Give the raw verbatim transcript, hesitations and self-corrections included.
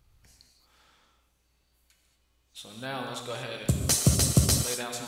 So now let's go ahead and lay down some